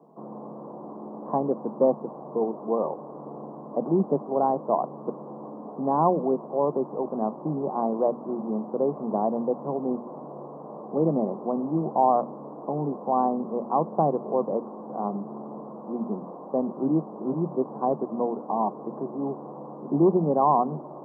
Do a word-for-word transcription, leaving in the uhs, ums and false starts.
kind of the best of both worlds. At least that's what I thought. But now with Orbix OpenLC, I read through the installation guide, and they told me, wait a minute, when you are only flying outside of Orbix um, region, then leave, leave this hybrid mode off, because you leaving it on